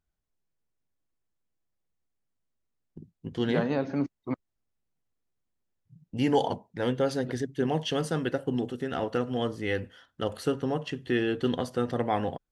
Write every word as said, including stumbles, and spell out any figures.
بتقول يعني ايه؟ ايه ألفين وستمية؟ دي نقط، لو انت مثلا كسبت ماتش مثلا بتاخد نقطتين او ثلاث نقط زياده، لو خسرت ماتش بتنقص ثلاث اربع نقط.